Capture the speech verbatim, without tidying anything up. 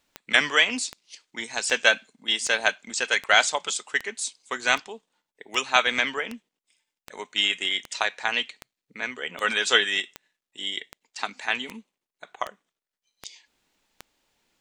Membranes, we have said that we said had we said that grasshoppers or crickets, for example, they will have a membrane. That would be the tympanic membrane, or sorry, the the tympanium, that part.